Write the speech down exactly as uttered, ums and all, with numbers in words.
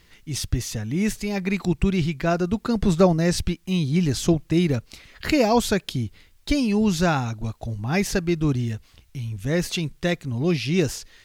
especialista em agricultura irrigada do campus da Unesp em Ilha Solteira, realça que quem usa a água com mais sabedoria e investe em tecnologias